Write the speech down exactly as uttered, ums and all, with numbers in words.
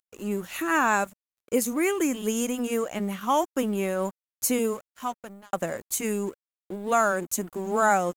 you have is really leading you and helping you to help another, to learn, to grow,